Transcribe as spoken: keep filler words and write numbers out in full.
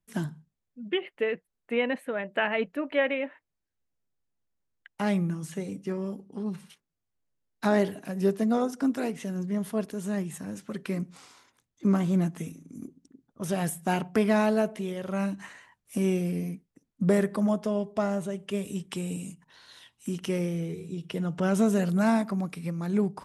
Viste, tiene su ventaja. ¿Y tú qué harías? Ay, no sé, yo, uf. A ver, yo tengo dos contradicciones bien fuertes ahí, ¿sabes? Porque imagínate, o sea, estar pegada a la tierra, eh, ver cómo todo pasa y que, y que, y que, y que no puedas hacer nada, como que qué maluco.